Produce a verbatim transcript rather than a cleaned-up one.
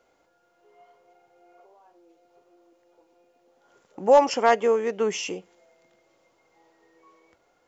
бомж радиоведущий